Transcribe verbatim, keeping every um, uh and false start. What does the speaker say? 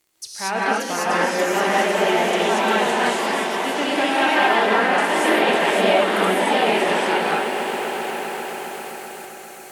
It's proud to sponsor